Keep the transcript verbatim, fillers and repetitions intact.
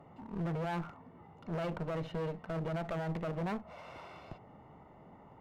बढ़िया, लाइक वगैरह शेयर कर देना, कमेंट कर देना।